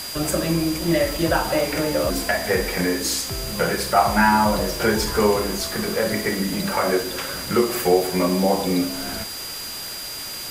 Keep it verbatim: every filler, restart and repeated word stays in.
Something, you know, if you're that big or you're... It's epic and it's, but it's about now and it's political and it's kind of everything that you kind of look for from a modern